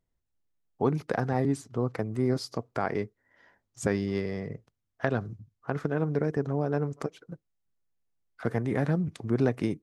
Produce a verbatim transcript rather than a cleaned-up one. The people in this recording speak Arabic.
قلت انا عايز اللي هو كان دي يا اسطى بتاع ايه، زي قلم. عارف القلم دلوقتي اللي هو القلم التاتش ده؟ فكان دي قلم وبيقول لك ايه،